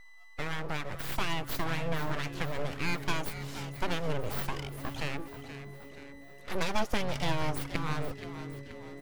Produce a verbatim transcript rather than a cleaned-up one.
And I'm going to be safe, so I know when I come in the office that I'm going to be safe, okay? Another thing is, um,